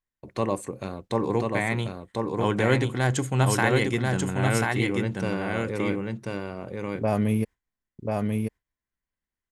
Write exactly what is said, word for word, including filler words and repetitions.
ابطال أفر... آه، ابطال ابطال اوروبا أفر... يعني، آه، ابطال او اوروبا الدوريات دي يعني، كلها هتشوف او منافسه الدوريات عاليه دي كلها جدا هتشوف من منافسه عاليه الريال جدا ولا انت من ايه الريال رايك؟ ولا انت ايه رايك؟ لا مية لا مية